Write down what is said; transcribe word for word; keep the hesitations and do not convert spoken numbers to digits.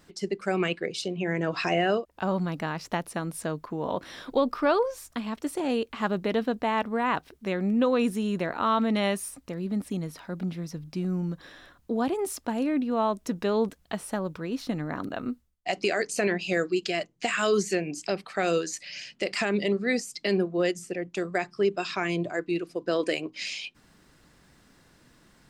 to the crow migration here in Ohio. Oh my gosh, that sounds so cool. Well, crows, I have to say, have a bit of a bad rap. They're noisy, they're ominous, they're even seen as harbingers of doom. What inspired you all to build a celebration around them? At the Art Center here, we get thousands of crows that come and roost in the woods that are directly behind our beautiful building.